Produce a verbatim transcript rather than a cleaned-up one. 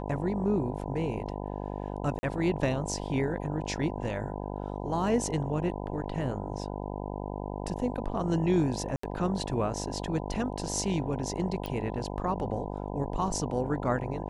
every move made, of every advance here and retreat there, lies in what it portends. To think upon the news as it comes to us is to attempt to see what is indicated as probable or possible regarding an